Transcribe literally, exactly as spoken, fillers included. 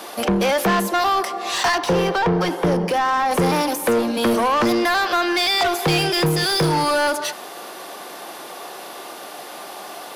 If I smoke, I keep up with the guys, and you see me holding up my middle finger to the world.